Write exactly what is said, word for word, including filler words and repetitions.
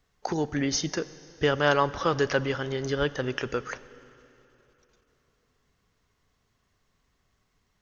Cours au plébiscite permet à l'empereur d'établir un lien direct avec le peuple.